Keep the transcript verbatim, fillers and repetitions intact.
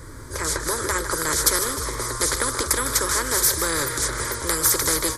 ខាងត្បូងដើមកំណើតចិននៅក្នុងទីក្រុង Johannesburg និងសេចក្តី